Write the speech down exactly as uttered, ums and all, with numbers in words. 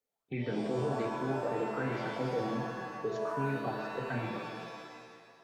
Il donne toujours des cours à l'école de sa compagnie, The School of Stepanburg.